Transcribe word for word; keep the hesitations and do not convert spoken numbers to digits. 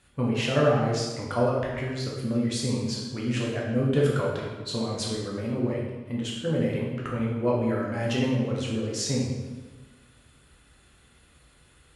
When we shut our eyes and call up pictures of familiar scenes, we usually have no difficulty so long as we remain awake and discriminating between what we are imagining and what is really seen.